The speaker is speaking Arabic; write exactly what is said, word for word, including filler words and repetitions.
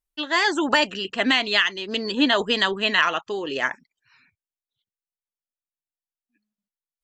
الغاز وبجلي كمان يعني من هنا وهنا وهنا على طول يعني.